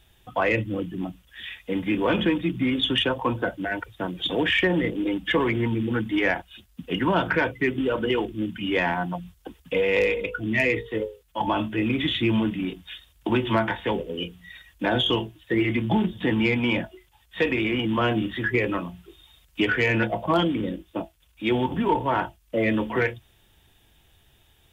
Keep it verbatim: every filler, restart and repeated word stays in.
by no demand. And the one twenty day social contract nankasa so shene ntoro yemi no dia edwuma akra bi abaye ohu bia no eh kunya ese o man penisi shemu die obetima ka se wo na so say the goods teniania say the man is here no ye here no akwami so ye will be over eh no correct